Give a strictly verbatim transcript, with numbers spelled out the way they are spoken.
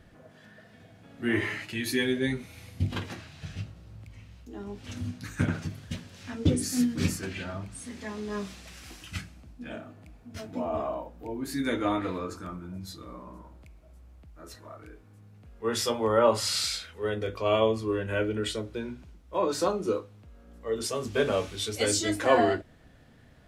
Bree, can you see anything? No. I'm just please, gonna please sit down. Sit down now. Yeah. Nothing wow. Well, we see the gondolas coming, so that's about it. We're somewhere else. We're in the clouds. We're in heaven or something. Oh, the sun's up. Or the sun's been up. It's just that it's, it's been covered.